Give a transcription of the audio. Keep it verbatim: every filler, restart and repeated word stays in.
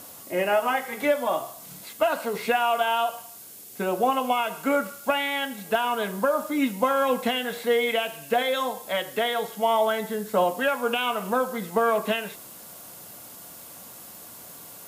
And I'd like to give a special shout out to one of my good friends down in Murfreesboro, Tennessee. That's Dale at Dale Small Engine. So if you're ever down in Murfreesboro, Tennessee,